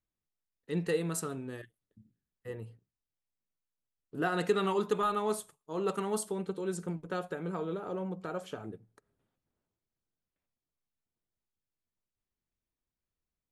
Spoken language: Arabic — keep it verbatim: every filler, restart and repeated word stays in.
انت ايه مثلا تاني؟ لا انا كده، انا قلت بقى انا وصفه، اقول لك انا وصفه وانت تقول اذا كنت بتعرف تعملها ولا لا، لو ما بتعرفش اعلمك.